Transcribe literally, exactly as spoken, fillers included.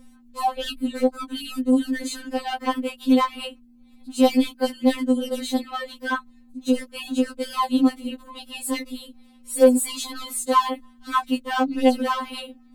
त्यावेळी लोकप्रिय दूरदर्शन कलाकार देखील आहे, ज्याने कन्नड दूरदर्शन मालिका जेवते जेवते मधील भूमिकेसाठी सेन्सेशनल स्टार हा किताब मिळवला आहे.